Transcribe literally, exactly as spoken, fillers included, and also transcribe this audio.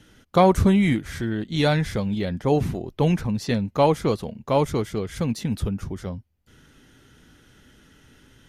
高春玉是义安省兖州府东城县高社总高社社盛庆村出生。